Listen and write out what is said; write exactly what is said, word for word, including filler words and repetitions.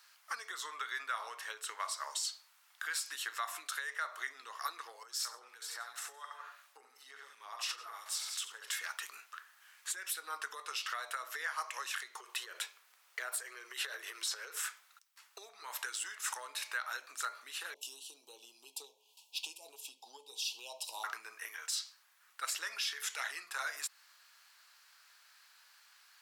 Eine gesunde Rinderhaut hält sowas aus. Christliche Waffenträger bringen noch andere Äußerungen des Herrn vor, um ihre Martial Arts zu rechtfertigen. Selbsternannte Gottesstreiter, wer hat euch rekrutiert? Erzengel Michael himself? Oben auf der Südfront der alten Sankt Michael-Kirche in Berlin-Mitte steht eine Figur des schwertragenden Engels. Das Längsschiff dahinter ist